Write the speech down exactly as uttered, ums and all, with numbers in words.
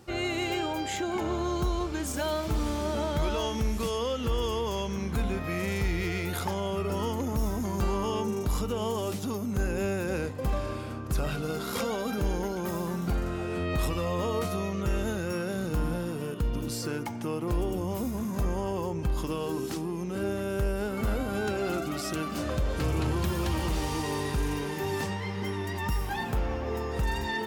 گلم گلم گل بی خارم خدا دونه تهل خارم خدا دونه دوست دارم خدا دونه دوست دارم